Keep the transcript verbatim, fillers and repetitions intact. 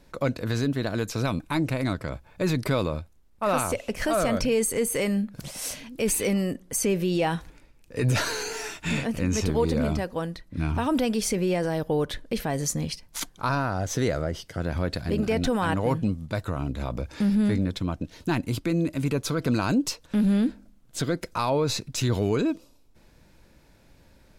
Und wir sind wieder alle zusammen. Anke Engelke ist in Köln. Christi- Christian Thees ist in, ist in Sevilla. In, in Mit Sevilla. Rotem Hintergrund. Ja. Warum denke ich, Sevilla sei rot? Ich weiß es nicht. Ah, Sevilla, weil ich gerade heute einen, einen, einen roten Background habe. Mhm. Wegen der Tomaten. Nein, ich bin wieder zurück im Land. Mhm. Zurück aus Tirol.